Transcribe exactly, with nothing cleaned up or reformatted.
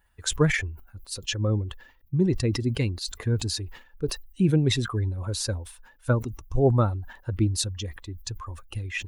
expression at such a moment militated against courtesy, but even Missus Greenow herself felt that the poor man had been subjected to provocation.